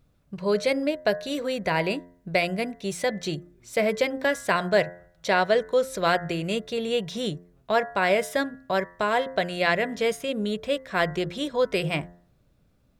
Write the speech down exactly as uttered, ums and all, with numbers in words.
भोजन में पकी हुई दालें, बैंगन की सब्जी, सहजन का सांबर, चावल को स्वाद देने के लिए घी और पायसम और पाल पनियारम जैसे मीठे खाद्य भी होते हैं।